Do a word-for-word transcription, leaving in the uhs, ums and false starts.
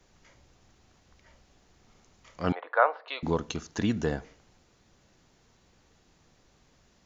американские горки в три дэ